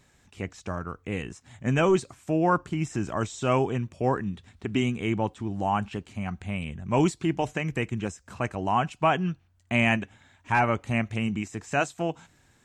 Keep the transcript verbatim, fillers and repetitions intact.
Kickstarter is. And those four pieces are so important to being able to launch a campaign. Most people think they can just click a launch button and have a campaign be successful.